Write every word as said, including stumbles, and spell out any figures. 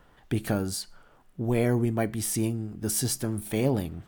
because where we might be seeing the system failing